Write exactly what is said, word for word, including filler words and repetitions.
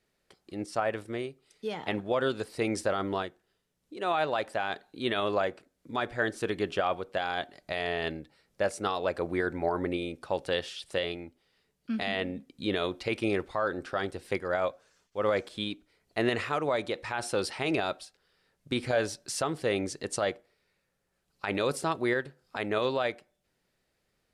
inside of me. Yeah. And what are the things that I'm like, you know, I like that, you know, like my parents did a good job with that. And that's not like a weird Mormon-y cultish thing. Mm-hmm. And, you know, taking it apart and trying to figure out what do I keep? And then how do I get past those hangups? Because some things, it's like, I know it's not weird. I know, like,